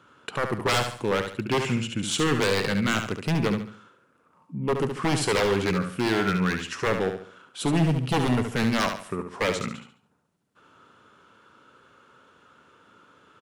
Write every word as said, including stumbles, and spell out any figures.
topographical expeditions to survey and map the kingdom, but the priests had always interfered and raised trouble, so we had given the thing up for the present.